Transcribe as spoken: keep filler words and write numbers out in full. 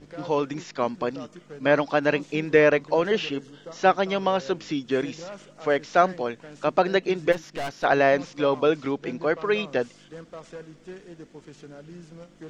holdings company. Meron ka na ring indirect ownership sa kanyang mga subsidiaries. For example, kapag nag-invest ka sa Alliance Global Group Incorporated,